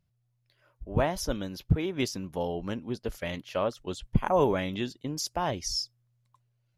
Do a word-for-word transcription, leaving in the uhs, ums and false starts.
Wasserman's previous involvement with the franchise was Power Rangers in Space.